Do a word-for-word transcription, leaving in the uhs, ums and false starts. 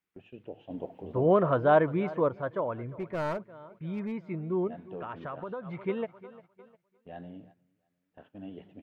दोन हजार वीस वर्साच्या ऑलिम्पिकांत पी व्ही सिंधून कांशा पदक जिखिल्लें.